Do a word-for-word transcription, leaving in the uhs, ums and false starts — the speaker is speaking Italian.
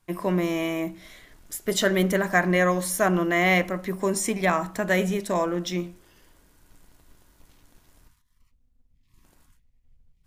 come specialmente la carne rossa non è proprio consigliata dai dietologi.